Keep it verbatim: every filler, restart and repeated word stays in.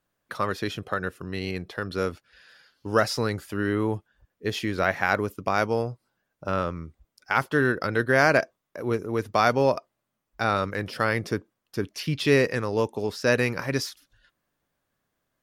conversation partner for me in terms of wrestling through issues I had with the Bible. Um, after undergrad with, with Bible, um, and trying to, to teach it in a local setting, I just,